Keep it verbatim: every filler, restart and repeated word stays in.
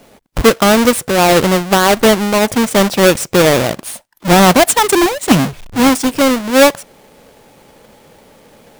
put on display in a vibrant, multi-sensory experience. Wow, that sounds amazing. Yes, you can walk